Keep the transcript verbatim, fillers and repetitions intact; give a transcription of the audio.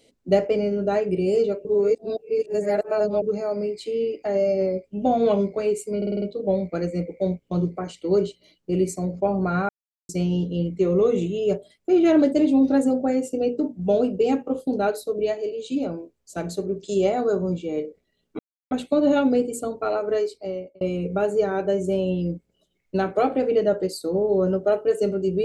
dependendo da igreja, coisa, eles eram algo realmente é, bom, é um conhecimento bom. Por exemplo, como, quando pastores, eles são formados em, em teologia, e geralmente eles vão trazer um conhecimento bom e bem aprofundado sobre a religião, sabe, sobre o que é o evangelho. Mas quando realmente são palavras é, é, baseadas em, na própria vida da pessoa, no próprio exemplo de vida,